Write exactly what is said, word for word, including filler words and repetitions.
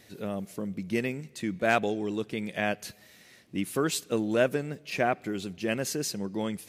Um, from beginning to Babel, we're looking at the first eleven chapters of Genesis, and we're going